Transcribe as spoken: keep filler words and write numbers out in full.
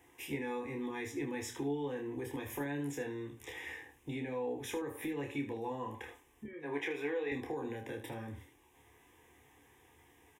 you know, in my in my school and with my friends, and, you know, sort of feel like you belonged, mm. which was really important at that time.